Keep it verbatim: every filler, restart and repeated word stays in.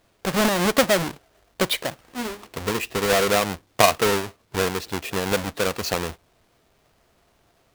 Takzvané mě to vadí. Tečka. Mm. To byly čtyři, já dodám pátou velmi stručně, nebuďte na to sami.